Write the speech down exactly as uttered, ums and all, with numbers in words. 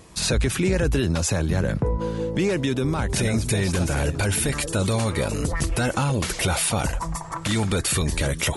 söker flera drivna säljare. Vi erbjuder marknadens... Tänk dig den där perfekta dagen där allt klaffar. Jobbet funkar klockan.